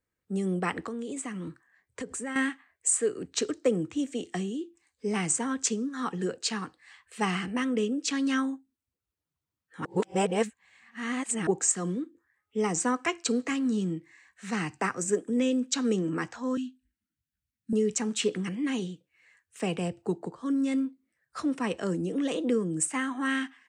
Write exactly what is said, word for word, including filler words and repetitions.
Nhưng bạn có nghĩ rằng thực ra sự trữ tình thi vị ấy là do chính họ lựa chọn và mang đến cho nhau? Cuộc sống là do cách chúng ta nhìn và tạo dựng nên cho mình mà thôi. Như trong truyện ngắn này, vẻ đẹp của cuộc hôn nhân không phải ở những lễ đường xa hoa